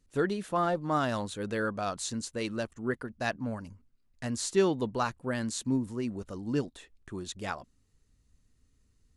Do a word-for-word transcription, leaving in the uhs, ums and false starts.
thirty-five miles or thereabouts since they left Rickert that morning, and still the black ran smoothly with a lilt to his gallop.